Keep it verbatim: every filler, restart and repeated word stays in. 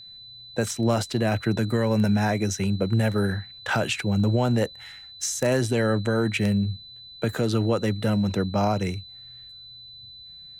that's lusted after the girl in the magazine but never touched one, the one that says they're a virgin because of what they've done with their body.